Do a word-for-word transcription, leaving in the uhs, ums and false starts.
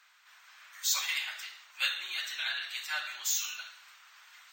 صحيحة مبنية على الكتاب والسنة.